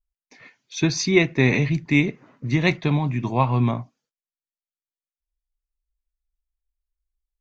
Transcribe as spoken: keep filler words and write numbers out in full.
Ceux-ci étaient hérités directement du droit romain.